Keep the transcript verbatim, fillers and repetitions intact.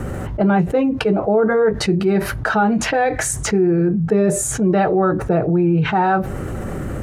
And I think in order to give context to this network that we have